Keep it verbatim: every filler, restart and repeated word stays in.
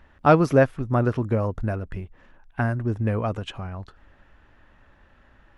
I was left with my little girl Penelope, and with no other child.